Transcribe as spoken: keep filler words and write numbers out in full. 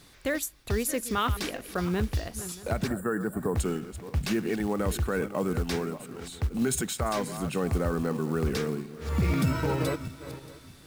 There's three six Mafia from Memphis. I think it's very difficult to give anyone else credit other than Lord Infamous. Mystic Styles is the joint that I remember really early.